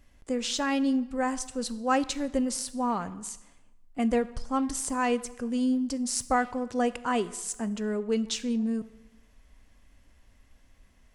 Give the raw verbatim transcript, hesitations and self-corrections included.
Their shining breast was whiter than a swan's, and their plump sides gleamed and sparkled like ice under a wintry moon.